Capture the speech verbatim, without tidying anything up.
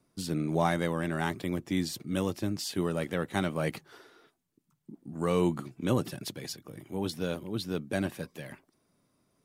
and why they were interacting with these militants who were like, they were kind of like rogue militants, basically? What was the, what was the benefit there?